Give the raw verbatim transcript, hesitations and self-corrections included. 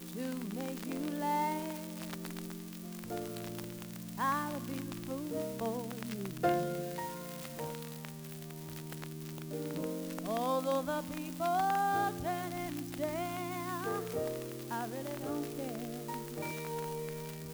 to make you laugh. I'll be the fool for you. Although the people turn and stare, I really don't care.